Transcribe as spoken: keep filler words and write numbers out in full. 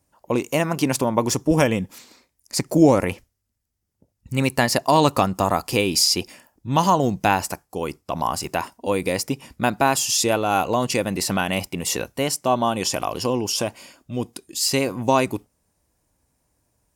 oli enemmän kiinnostavampaa kuin se puhelin, se kuori. Nimittäin se Alcantara-keissi. Mä haluun päästä koittamaan sitä oikeesti. Mä en päässyt siellä launch-eventissä, mä en ehtinyt sitä testaamaan, jos siellä olisi ollut se, mutta se vaikutti